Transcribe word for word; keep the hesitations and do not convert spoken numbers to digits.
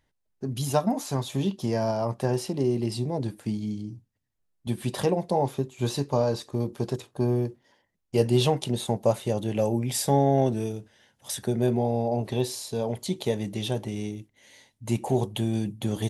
Bizarrement, c'est un sujet qui a intéressé les, les humains depuis, depuis très longtemps, en fait. Je sais pas, est-ce que peut-être que il y a des gens qui ne sont pas fiers de là où ils sont, de... parce que même en, en Grèce antique, il y avait déjà des, des cours de, de